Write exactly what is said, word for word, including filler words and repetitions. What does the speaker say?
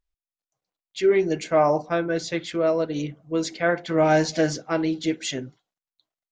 During the trial, homosexuality was characterized as un-Egyptian.